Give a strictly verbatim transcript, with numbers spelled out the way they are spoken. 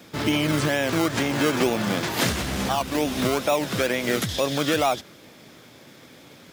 teams हैं वो danger zone में, आप लोग वोट आउट करेंगे और मुझे लास्ट